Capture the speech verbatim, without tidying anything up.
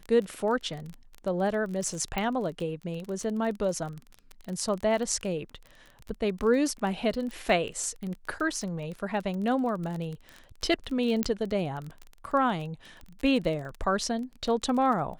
good fortune, the letter Missus Pamela gave me was in my bosom, and so that escaped. But they bruised my head and face, and cursing me for having no more money, tipped me into the dam, crying, "Be there, parson, till tomorrow."